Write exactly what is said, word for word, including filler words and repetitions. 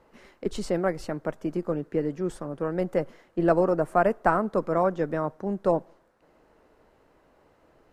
e ci sembra che siamo partiti con il piede giusto. Naturalmente il lavoro da fare è tanto, però oggi abbiamo appunto